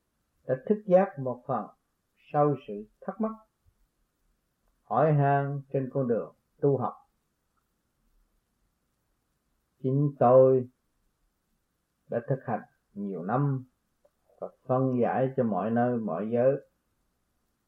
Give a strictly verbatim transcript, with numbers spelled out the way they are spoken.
đã thức giác một phần sau sự thắc mắc hỏi han trên con đường tu học. Chính tôi đã thực hành nhiều năm và phân giải cho mọi nơi mọi giới